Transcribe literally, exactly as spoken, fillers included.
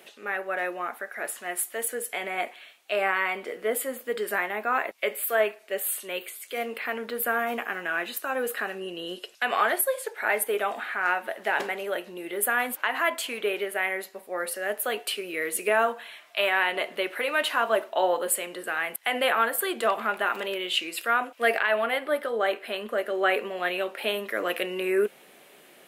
my what I want for Christmas. This was in it, and this is the design I got. It's like the snake skin kind of design. I don't know, I just thought it was kind of unique. I'm honestly surprised they don't have that many like new designs. I've had two day designers before, so that's like two years ago, and they pretty much have like all the same designs, and they honestly don't have that many to choose from. Like I wanted like a light pink, like a light millennial pink, or like a nude.